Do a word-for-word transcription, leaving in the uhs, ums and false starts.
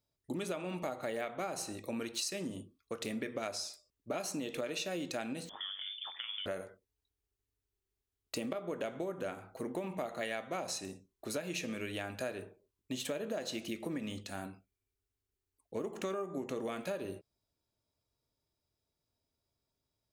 Gumizamu omu paaka ya baasi omuri Kisenyi otembe baasi. Baasi netwara eshaaha itaano n'ekitarara. Temba boda boda kuruga omu paaka ya baasi kuza ah'ishomero rya Ntare nikitwara edakiika ikumi n'itaano. Orikutora oruguuto rwa Ntare